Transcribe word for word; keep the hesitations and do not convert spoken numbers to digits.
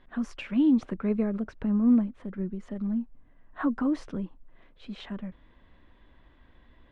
"How strange the graveyard looks by moonlight," said Ruby suddenly. "How ghostly!" She shuddered.